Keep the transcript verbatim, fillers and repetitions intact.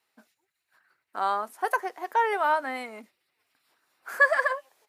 아, 살짝 헷, 헷갈릴만 하네.